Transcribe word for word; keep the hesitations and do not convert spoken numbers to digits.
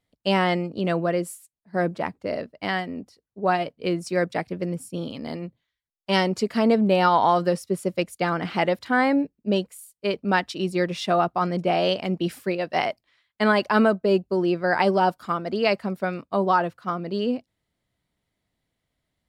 And, you know, what is her objective and what is your objective in the scene? And and to kind of nail all of those specifics down ahead of time makes it much easier to show up on the day and be free of it. And like, I'm a big believer. I love comedy. I come from a lot of comedy.